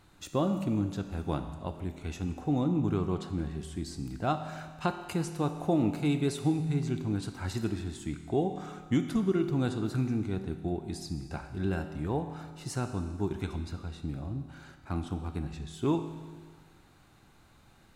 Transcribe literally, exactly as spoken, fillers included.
십 번 긴 문자 백 원, 어플리케이션 콩은 무료로 참여하실 수 있습니다. 팟캐스트와 콩, 케이비에스 홈페이지를 통해서 다시 들으실 수 있고 유튜브를 통해서도 생중계가 되고 있습니다. 일라디오, 시사본부 이렇게 검색하시면 방송 확인하실 수